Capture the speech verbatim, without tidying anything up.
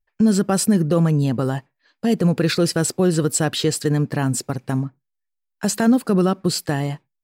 Но запасных дома не было, поэтому пришлось воспользоваться общественным транспортом. Остановка была пустая.